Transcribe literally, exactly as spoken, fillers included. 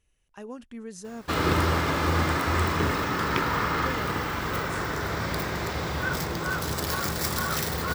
I won't be reserved.